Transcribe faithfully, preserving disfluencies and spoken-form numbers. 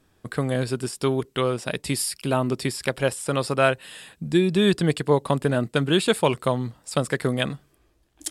Och kungahuset är stort och så här, Tyskland och tyska pressen och sådär. Du, du är ute mycket på kontinenten. Bryr sig folk om svenska kungen?